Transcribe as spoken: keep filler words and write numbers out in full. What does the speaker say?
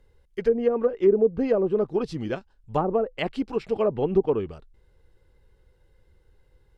এটা নিয়ে আমরা এর মধ্যেই আলোচনা করেছি মীরা। বারবার একই প্রশ্ন করা বন্ধ করো এবার।